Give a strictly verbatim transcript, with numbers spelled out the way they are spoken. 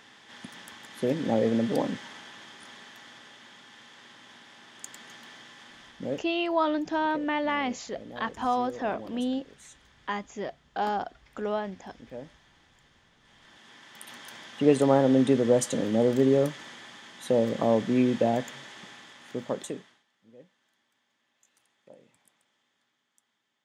See, now we have number one. Right? He volunteered okay. my life appointed me as a grunt. Okay. If you guys don't mind, I'm going to do the rest in another video. So I'll be back for part two.